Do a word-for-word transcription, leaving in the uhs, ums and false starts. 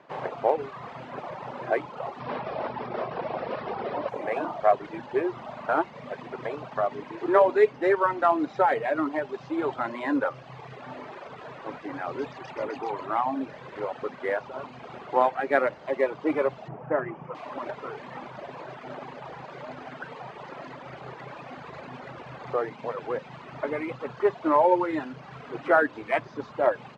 McFarland. Tight. The mains probably do too. Huh? I think the mains probably do. No, they, they run down the side. I don't have the seals on the end of it. Okay, now this has got to go around. You all put gas on? Well, I gotta, I gotta take it up starting from one first. Starting point of which? I gotta get the piston all the way in the charging. That's the start.